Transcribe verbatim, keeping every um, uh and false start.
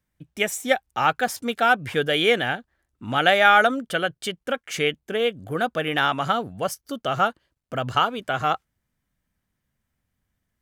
इत्यस्य आकस्मिकाभ्युदयेन मलयाळम्चलच्चित्रक्षेत्रे गुणपरिणामः वस्तुतः प्रभावितः।